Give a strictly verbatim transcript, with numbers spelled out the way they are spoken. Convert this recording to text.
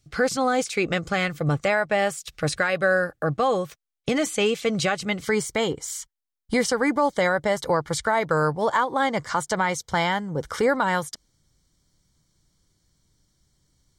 Personalized treatment plan from a therapist, prescriber, or both in a safe and judgment-free space. Your Cerebral therapist or prescriber will outline a customized plan with clear milestones.